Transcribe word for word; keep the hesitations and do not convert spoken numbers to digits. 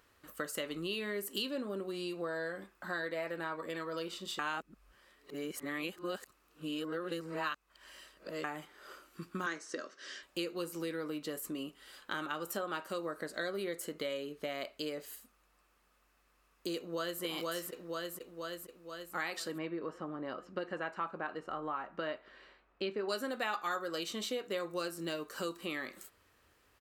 for seven years. Even when we were, her dad and I were in a relationship, he literally laughed by myself. It was literally just me. Um, I was telling my coworkers earlier today that if it wasn't, was, it was, it was, it was, or actually maybe it was someone else, because I talk about this a lot, but if it wasn't about our relationship, there was no co-parent.